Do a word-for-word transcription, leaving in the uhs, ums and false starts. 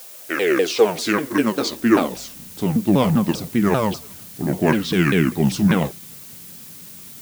Son siempre notas aspiradas. Son todas notas aspiradas, por lo cual se debe consumir.